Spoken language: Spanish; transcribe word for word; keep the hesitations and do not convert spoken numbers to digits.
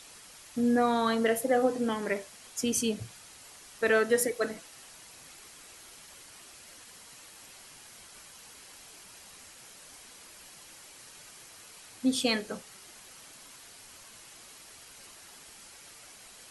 No, en Brasil es otro nombre. Sí, sí, pero yo sé cuál es. Vigento.